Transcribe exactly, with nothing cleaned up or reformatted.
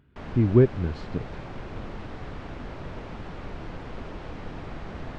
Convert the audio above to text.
He witnessed it.